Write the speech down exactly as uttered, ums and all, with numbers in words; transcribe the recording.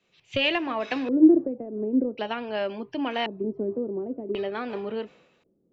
சேலம் மாவட்டம் உளுந்தூர்பேட்டை மெயின் ரோட்ல தான் அங்க முத்துமலை அப்படின்னு சொல்லிட்டு ஒரு மலைக்கு அடியில தான் அந்த முருகர்